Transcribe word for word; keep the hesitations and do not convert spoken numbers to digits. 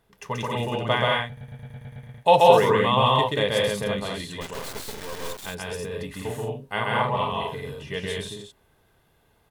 twenty-four with a bang, offering market best templates as their default out market Genesis.